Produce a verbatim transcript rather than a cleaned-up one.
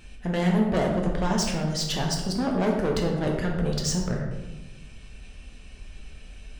A man in bed with a plaster on his chest was not likely to invite company to supper.